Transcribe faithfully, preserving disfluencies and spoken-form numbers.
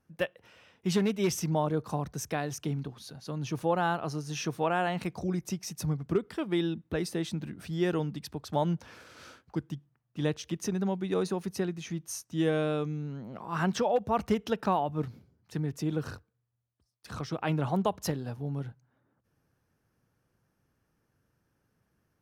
Da ist ja nicht erst in Mario Kart ein geiles Game draussen, sondern schon vorher, also es ist schon vorher eigentlich eine coole Zeit zum Überbrücken, weil PlayStation vier und Xbox One, gut, die, die letzte gibt es ja nicht einmal bei uns offiziell in der Schweiz, die ähm, haben schon auch ein paar Titel gehabt, aber sind wir jetzt ehrlich, ich kann schon einer Hand abzählen, wo wir